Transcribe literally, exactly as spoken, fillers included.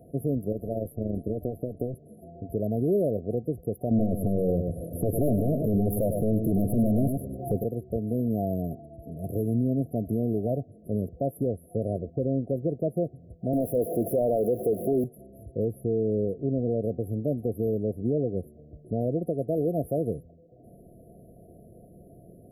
Eso entre otras, entre otros datos, que la mayoría de los brotes que estamos eh, sufriendo en estas últimas semanas se corresponden a las reuniones que han tenido lugar en espacios cerrados. Pero en cualquier caso, vamos a escuchar a Alberto Puig, es eh, uno de los representantes de los biólogos. Alberto, ¿qué tal? Buenas tardes.